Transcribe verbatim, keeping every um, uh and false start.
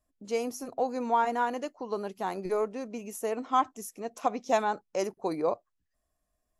James'in o gün muayenehanede kullanırken gördüğü bilgisayarın hard diskine tabii ki hemen el koyuyor.